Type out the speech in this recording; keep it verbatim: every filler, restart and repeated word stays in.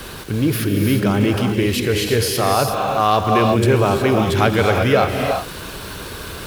اپنی فلمی گانے کی پیشکش کے ساتھ آپ نے مجھے واقعی الجھا کر رکھ دیا۔